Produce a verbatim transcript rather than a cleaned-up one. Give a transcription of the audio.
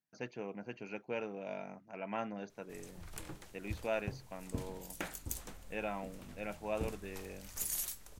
has hecho, me has hecho recuerdo a, a la mano esta de, de Luis Suárez cuando era un era jugador de,